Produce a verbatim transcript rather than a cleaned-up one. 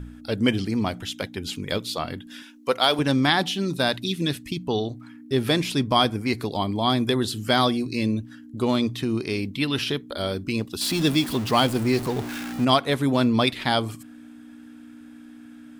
Admittedly, my perspective is from the outside, but I would imagine that even if people eventually buy the vehicle online, there is value in going to a dealership, uh, being able to see the vehicle, drive the vehicle. Not everyone might have